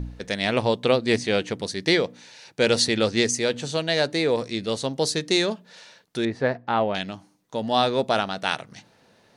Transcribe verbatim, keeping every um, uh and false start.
que tenían los otros dieciocho positivos. Pero si los dieciocho son negativos y dos son positivos, tú dices, ah, bueno, ¿cómo hago para matarme?